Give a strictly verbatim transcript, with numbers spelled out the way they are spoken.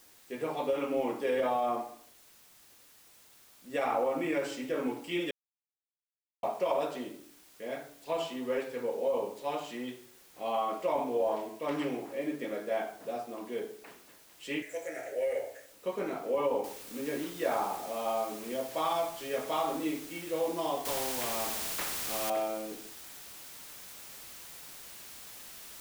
thì tôi học được là một cái giàu này là sử dụng một kiến cho là gì cái tháo xì vegetable oil tháo xì cho muỗng cho nhung anything like that that's not good. Xì coconut oil coconut oil mình cái ý giả mình cái ba chỉ là ba cái này kilo nó to